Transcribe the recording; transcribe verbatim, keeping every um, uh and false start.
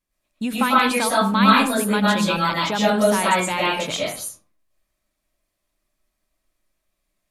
You find, you find yourself mindlessly munching on that jumbo-sized bag of chips.